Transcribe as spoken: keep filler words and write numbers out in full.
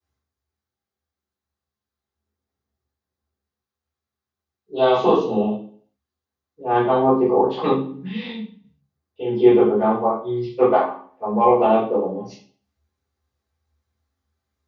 いや、そうですね。いや、頑張っていこう。研究とか頑張、飲酒とか頑張ろうかなって思います。